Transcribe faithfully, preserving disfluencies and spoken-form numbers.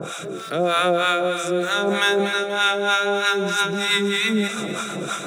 از همه نزدیک